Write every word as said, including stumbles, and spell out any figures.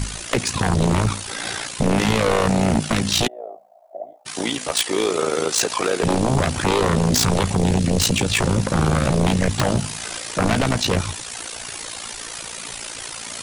extraordinaire, mais euh, inquiet. Oui, parce que euh, cette relève est nouveau. Après, euh, ça veut dire qu'on est d'une situation, euh, on est du temps, on a de la matière.